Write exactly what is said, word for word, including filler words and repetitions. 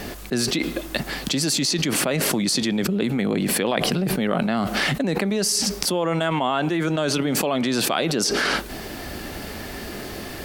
Is Jesus, you said you're faithful. You said you'd never leave me. Well, you feel like you left me right now. And there can be a thought in our mind, even those that have been following Jesus for ages,